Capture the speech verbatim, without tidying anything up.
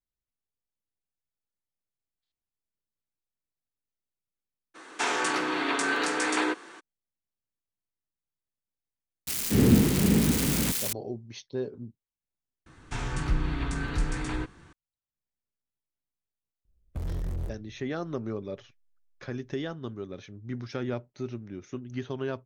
Ama o işte yani şeyi anlamıyorlar. Kaliteyi anlamıyorlar. Şimdi bir bıçağı yaptırırım diyorsun. Git ona